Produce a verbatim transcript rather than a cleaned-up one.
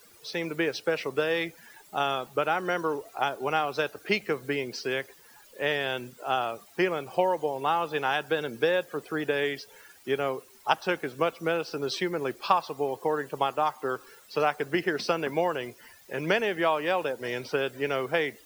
seemed to be a special day. Uh, but I remember I, when I was at the peak of being sick and uh, feeling horrible and lousy, and I had been in bed for three days, you know, I took as much medicine as humanly possible, according to my doctor, so that I could be here Sunday morning. And many of y'all yelled at me and said, you know, hey,